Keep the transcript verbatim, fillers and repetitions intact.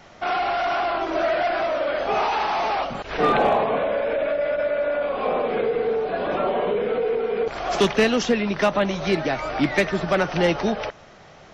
Στο τέλος ελληνικά πανηγύρια. Οι παίκτες του Παναθηναϊκού